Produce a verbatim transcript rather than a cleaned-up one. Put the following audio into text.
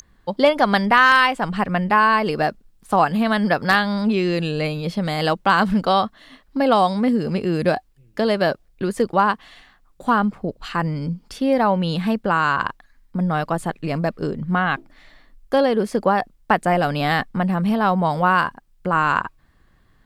เล่นกับมันได้สัมผัสมันได้หรือแบบสอนให้มันแบบนั่งยืนอะไรอย่างงี้ใช่ไหมแล้วปลามันก็ไม่ร้องไม่หือไม่อือด้วยก็เลยแบบรู้สึกว่าความผูกพันที่เรามีให้ปลามันน้อยกว่าสัตว์เลี้ยงแบบอื่นมากก็เลยรู้สึกว่าปัจจัยเหล่านี้มันทำให้เรามองว่าปลา